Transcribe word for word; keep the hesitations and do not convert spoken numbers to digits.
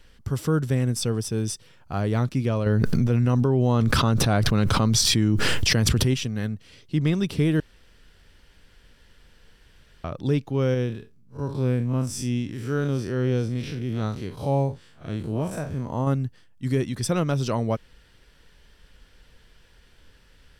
Preferred Van and Services, uh, Yankee Geller, the number one contact when it comes to transportation. And he mainly catered uh, Lakewood, Brooklyn, Muncie. If you're in those areas, make sure you give a call. Uh, you can WhatsApp him on. You get you can send him a message on what.